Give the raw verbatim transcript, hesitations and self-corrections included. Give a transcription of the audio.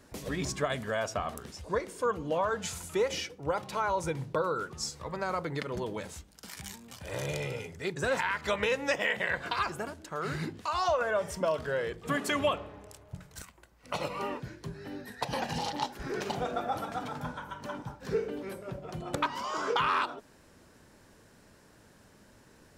Freeze-dried grasshoppers. Great for large fish, reptiles, and birds. Open that up and give it a little whiff. Dang, they Is that pack them in there. Is that a turd? Oh, they don't smell great. Three, two, one.